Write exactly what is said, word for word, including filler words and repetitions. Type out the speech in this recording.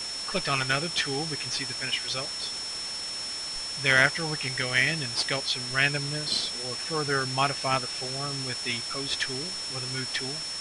Clicked on another tool, we can see the finished results. Thereafter, we can go in and sculpt some randomness or further modify the form with the Pose tool or the Move tool.